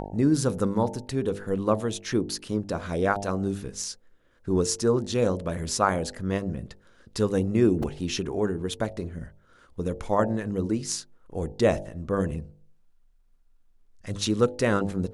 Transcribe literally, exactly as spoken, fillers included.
News of the multitude of her lover's troops came to Hayat al-Nufus, who was still jailed by her sire's commandment, till they knew what he should order respecting her, whether pardon and release, or death and burning. And she looked down from the